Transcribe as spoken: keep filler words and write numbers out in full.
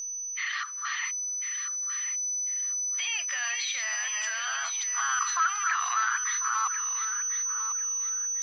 第一个选择啊，荒岛啊。